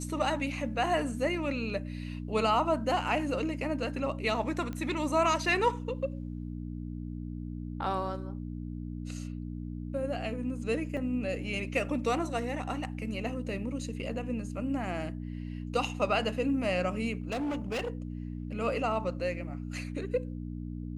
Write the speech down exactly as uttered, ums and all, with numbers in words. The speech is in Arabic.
بصوا بقى بيحبها ازاي وال... والعبط ده. عايزه اقول لك انا دلوقتي لو يا عبيطه بتسيبي الوزاره عشانه. اه والله. فلا بالنسبه لي كان يعني كان كنت وانا صغيره اه لا كان يا لهوي تيمور وشفيقة ده بالنسبه لنا تحفه بقى، ده فيلم رهيب. لما كبرت اللي هو ايه العبط ده يا جماعه.